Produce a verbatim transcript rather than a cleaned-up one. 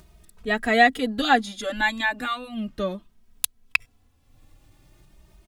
Yakayake doa dzidzɔ na nyagãwo ŋutɔ.